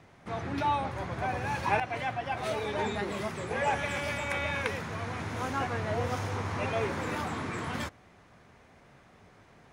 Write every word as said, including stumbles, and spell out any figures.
Ahora para allá, para allá, para allá. No, no, pero ya llegó.